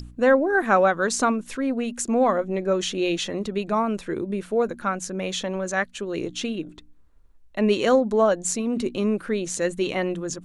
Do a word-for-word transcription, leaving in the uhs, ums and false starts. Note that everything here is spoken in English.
There were, however, some three weeks more of negotiation to be gone through before the consummation was actually achieved, and the ill blood seemed to increase as the end was approaching.